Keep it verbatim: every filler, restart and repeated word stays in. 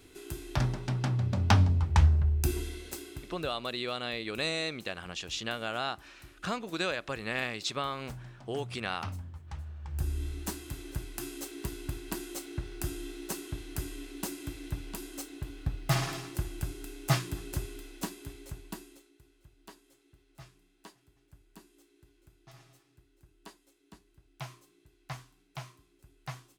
日本ではあまり言わないよねみたいな話をしながら、韓国ではやっぱりね一番大きな